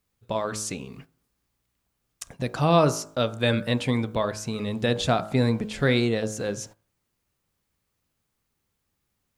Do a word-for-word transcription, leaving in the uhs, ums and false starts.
bar scene. The cause of them entering the bar scene and Deadshot feeling betrayed as as